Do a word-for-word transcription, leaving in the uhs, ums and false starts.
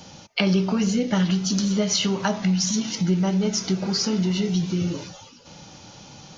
Elle est causée par l'utilisation abusive des manettes de consoles de jeux vidéo.